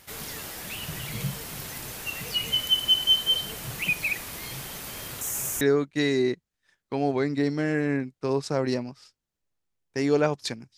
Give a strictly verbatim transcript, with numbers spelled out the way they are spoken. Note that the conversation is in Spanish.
Creo que como buen gamer todos sabríamos. Te digo las opciones.